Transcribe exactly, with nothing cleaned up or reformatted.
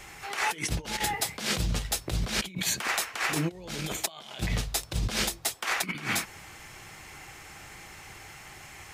Facebook keeps the world in the fog.